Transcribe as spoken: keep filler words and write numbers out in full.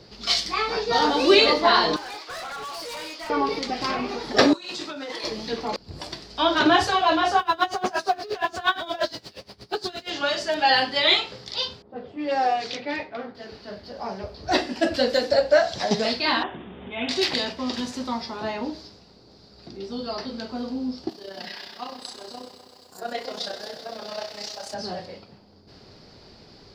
Oui, tu peux mettre le temps. On ramasse, on ramasse, on ramasse, on s'assoit tous ensemble. On va te souhaiter joyeux Saint-Valentin. As-tu euh, quelqu'un? Ah là. Quelqu'un? Il y a un truc qui n'a pas resté ton chandail haut. Les autres ont tout le code rouge. De rose, les autres. On va mettre ton chandail. Maman va te mettre ça sur la tête.